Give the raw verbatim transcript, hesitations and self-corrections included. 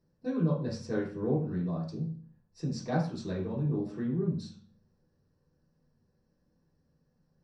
They were not necessary for ordinary lighting, since gas was laid on in all three rooms.